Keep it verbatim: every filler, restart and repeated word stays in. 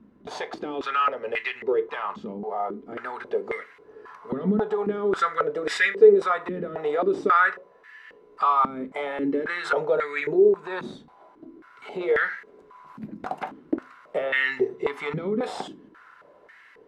the six thousand on them and they didn't break down, so uh, I know that they're good. What I'm going to do now is I'm going to do the same thing as I did on the other side, uh, and that is I'm going to remove this here, and if you notice,